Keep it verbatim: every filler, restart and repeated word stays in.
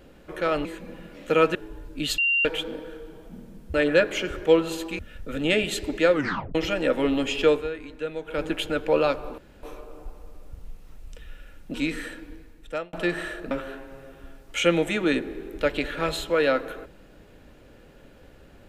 tradycji i społecznych, najlepszych polskich, w niej skupiały się dążenia wolnościowe i demokratyczne Polaków. Ich w tamtych latach przemówiły takie hasła jak